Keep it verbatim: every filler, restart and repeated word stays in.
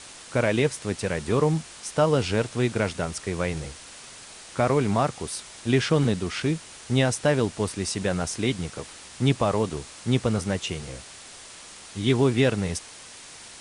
Королевство Теродерум стало жертвой гражданской войны. Король Маркус, лишенный души, не оставил после себя наследников ни по роду, ни по назначению. Его верные